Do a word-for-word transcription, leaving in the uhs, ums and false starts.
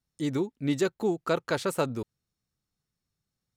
ಇದು ನಿಜಕ್ಕೂ ಕರ್ಕಶ ಸದ್ದು.